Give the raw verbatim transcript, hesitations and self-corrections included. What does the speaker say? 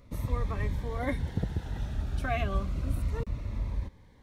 four by four trail.